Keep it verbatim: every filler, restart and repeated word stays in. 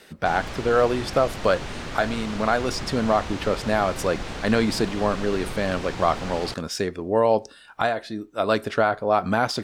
back to their early stuff, but I mean, when I listen to In Rock We Trust now, it's like, I know you said you weren't really a fan of like Rock and Roll is Gonna Save the World. I actually, I like the track a lot. Massacre